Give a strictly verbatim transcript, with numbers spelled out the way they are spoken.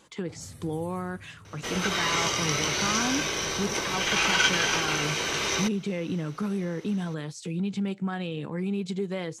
to explore or think about or work on without the pressure of you need to, you know, grow your email list, or you need to make money, or you need to do this.